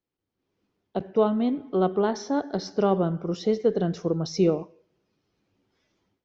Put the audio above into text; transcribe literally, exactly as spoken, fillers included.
Actualment la plaça es troba en procés de transformació.